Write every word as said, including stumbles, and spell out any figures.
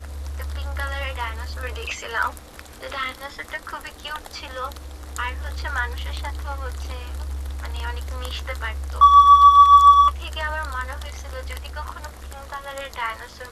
একটা পিঙ্ক কালারের ডাইনোসর দেখছিলাম। তো ডাইনোসরটা খুবই কিউট ছিল, আর হচ্ছে মানুষের সাথেও হচ্ছে মানে অনেক মিশতে পারতো। থেকে আমার মনে হয়েছিল যদি কখনো পিঙ্ক কালারের ডাইনোসর